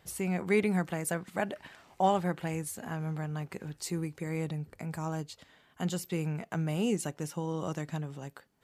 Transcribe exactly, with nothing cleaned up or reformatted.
Seeing it, reading her plays. I've read all of her plays, I remember, in like a two-week period in, in college, and just being amazed, like this whole other kind of like